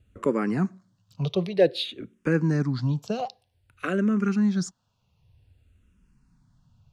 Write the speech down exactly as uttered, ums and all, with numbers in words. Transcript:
pakowania, no to widać pewne różnice, ale mam wrażenie, że